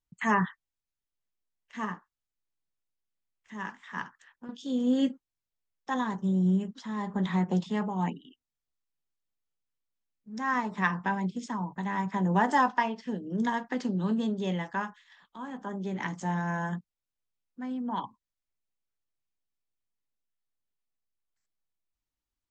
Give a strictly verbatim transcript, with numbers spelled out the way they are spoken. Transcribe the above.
ค่ะค่ะค่ะค่ะโอเคตลาดนี้ใช่คนไทยไปเที่ยวบ่อยได้ค่ะไปวันที่สองก็ได้ค่ะหรือว่าจะไปถึงนัดไปถึงนู่นเย็นๆแล้วก็อ๋อแต่ตอนเย็นอาจจะไม่เหมาะ